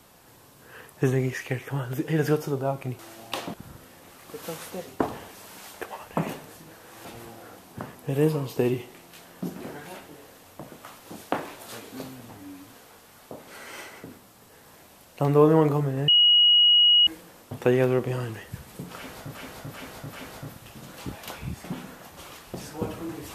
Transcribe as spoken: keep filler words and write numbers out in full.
This nigga's scared. Come on. Hey, let's go to the balcony. It's unsteady. Come on, nigga. It is unsteady. I'm the only one coming in. I thought you guys were behind me.